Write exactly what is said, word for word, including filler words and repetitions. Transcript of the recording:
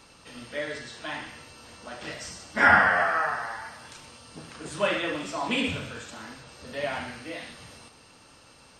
And he bares his fang like this. This is what he did when he saw me for the first time, the day I moved in.